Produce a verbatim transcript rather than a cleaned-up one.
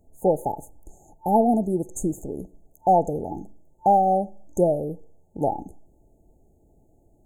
four five. I want to be with two three all day long. All day long.